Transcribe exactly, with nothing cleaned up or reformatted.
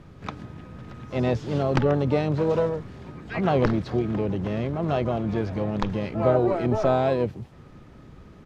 And it's, you know, during the games or whatever, I'm not gonna be tweeting during the game. I'm not gonna just go in the game, go inside if